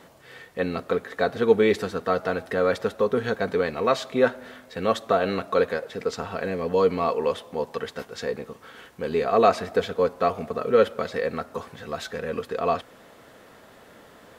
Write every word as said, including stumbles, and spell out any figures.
ennakko. Eli käytännössä kun viisitoista taitaa nyt käydä, jos tuo tyhjäkääntimeinä laskia, se nostaa ennakko, eli sieltä saadaan enemmän voimaa ulos moottorista, että se ei niin mene liian alas. Ja sitten jos se koittaa humpata ylöspäin se ennakko, niin se laskee reilusti alas.